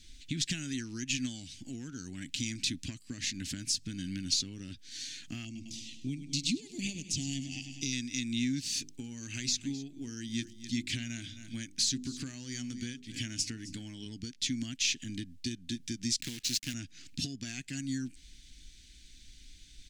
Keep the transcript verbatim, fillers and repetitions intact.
He was kind of the original order when it came to puck rushing defensemen in Minnesota. Um, when, did you ever have a time in, in youth or high school where you you kind of went super crawly on the bit? You kind of started going a little bit too much, and did did did, did these coaches kind of pull back on your